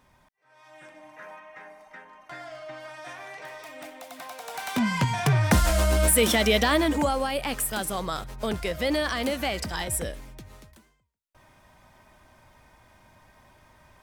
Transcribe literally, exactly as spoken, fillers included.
Sicher dir deinen Huawei Extra Sommer und gewinne eine Weltreise.